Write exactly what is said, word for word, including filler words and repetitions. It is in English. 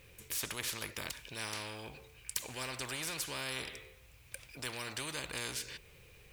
situation like that. Now, one of the reasons why they want to do that is